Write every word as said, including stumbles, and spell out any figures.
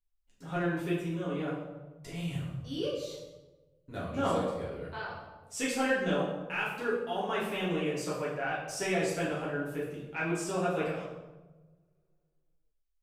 one hundred fifty mil, yeah. Damn. Each? No, just no. like together. Oh. six hundred mil after all my family and stuff like that. Say I spend one hundred fifty, I would still have like a